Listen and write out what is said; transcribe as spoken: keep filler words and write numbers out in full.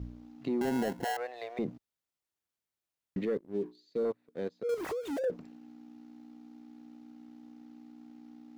Given the current limit, the project would serve as a